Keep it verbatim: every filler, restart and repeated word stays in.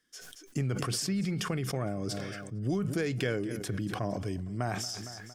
in the preceding twenty-four hours, would they go to be part of a mass